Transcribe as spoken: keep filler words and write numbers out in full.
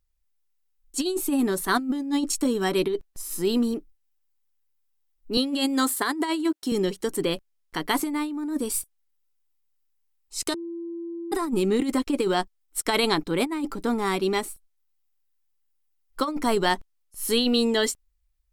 人生のさんぶんのいちと言われる睡眠。人間の三大欲求の一つで欠かせないものです。しかし、ただ眠るだけでは疲れが取れないことがあります。今回は睡眠の